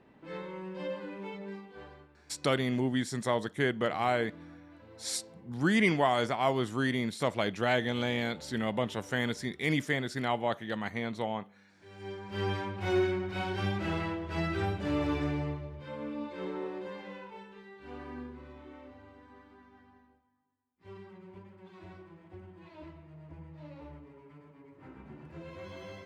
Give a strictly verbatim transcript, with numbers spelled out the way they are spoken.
studying movies since I was a kid, but I, reading wise, I was reading stuff like Dragonlance, you know, a bunch of fantasy, any fantasy novel I could get my hands on.